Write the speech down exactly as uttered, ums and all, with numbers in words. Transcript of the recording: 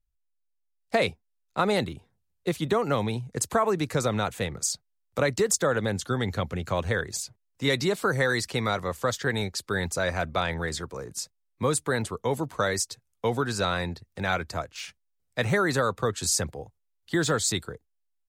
Hey, I'm Andy. If you don't know me, it's probably because I'm not famous. But I did start a men's grooming company called Harry's. The idea for Harry's came out of a frustrating experience I had buying razor blades. Most brands were overpriced, overdesigned, and out of touch. At Harry's, our approach is simple. Here's our secret.